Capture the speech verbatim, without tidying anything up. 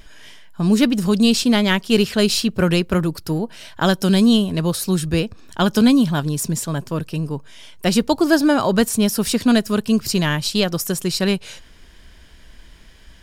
Může být vhodnější na nějaký rychlejší prodej produktu, ale to není, nebo služby, ale to není hlavní smysl networkingu. Takže pokud vezmeme obecně, co všechno networking přináší, a to jste slyšeli